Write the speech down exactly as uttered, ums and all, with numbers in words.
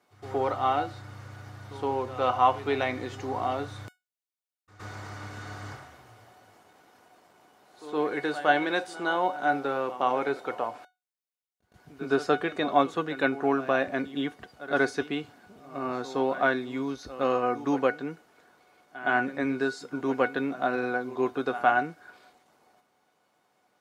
four hours, so the halfway line is two hours. So it is five minutes now and the power is cut off. The circuit can also be controlled by an E F T recipe, uh, so I'll use a do button, and in this do button I'll go to the fan